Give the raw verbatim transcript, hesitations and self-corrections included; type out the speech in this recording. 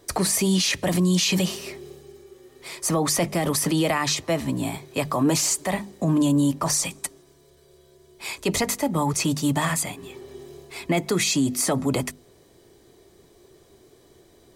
Zkusíš první švih. Svou sekeru svíráš pevně, jako mistr umění kosit. Ti před tebou cítí bázeň. Netuší, co bude